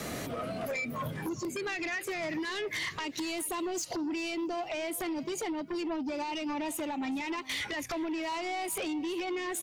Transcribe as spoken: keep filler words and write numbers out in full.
Muchísimas gracias, Hernán. Aquí estamos cubriendo esa noticia. No pudimos llegar en horas de la mañana. Las comunidades indígenas